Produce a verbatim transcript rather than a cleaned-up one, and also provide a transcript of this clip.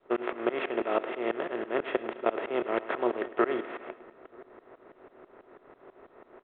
information about him and mentions about him are commonly brief.